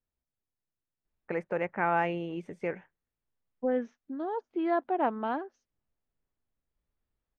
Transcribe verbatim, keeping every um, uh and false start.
Que la historia acaba ahí y se cierra. Pues no, sí da para más.